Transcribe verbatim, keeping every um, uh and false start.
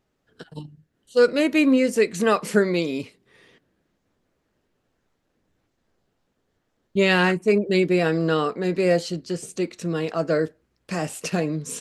So maybe music's not for me. Yeah, I think maybe I'm not. Maybe I should just stick to my other pastimes.